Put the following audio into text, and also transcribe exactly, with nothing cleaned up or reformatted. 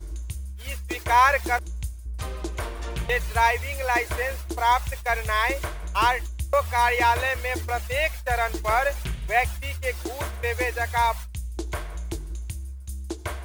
स्वीकार कर driving licence प्राप्त करनाय आरटीओ कार्यालय में प्रत्येक चरण पर व्यक्ति के घूस देवे जका